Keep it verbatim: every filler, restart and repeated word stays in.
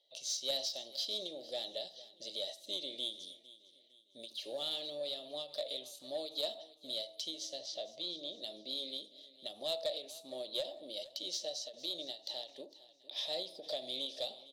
kisiasa nchini Uganda ziliathiri ligi. Michuano ya mwaka elfu moja mia tisa sabini na mbili na mwaka elfu moja mia tisa sabini na tatu haikukamilika